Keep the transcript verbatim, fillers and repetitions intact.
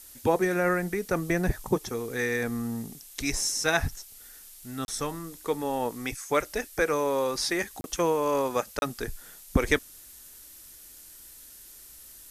Pop y el R and B también escucho. Em, quizás no son como mis fuertes, pero sí escucho bastante. Por ejemplo,